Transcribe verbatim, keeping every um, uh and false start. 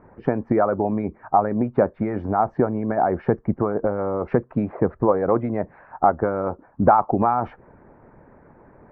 Šenci alebo my, ale my ťa tiež znásilníme aj všetky tvoje, všetkých v tvojej rodine, ak dáku máš.